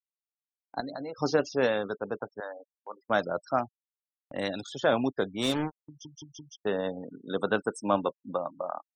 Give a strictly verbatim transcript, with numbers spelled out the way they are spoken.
אני, אני חושב ש... ואתה בטח בוא נשמע את דעתך, אני חושב שהיום מותגים לבדל את עצמם